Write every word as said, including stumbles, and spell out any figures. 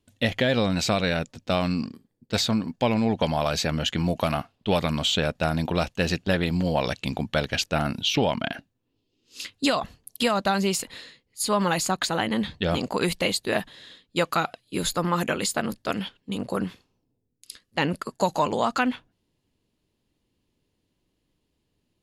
ehkä erilainen sarja, että tämä on, tässä on paljon ulkomaalaisia myöskin mukana tuotannossa ja tämä niin kuin lähtee sitten leviin muuallekin kuin pelkästään Suomeen. Joo, joo tämä on siis suomalais-saksalainen niin kuin yhteistyö, joka just on mahdollistanut ton, niin kuin, tämän koko luokan.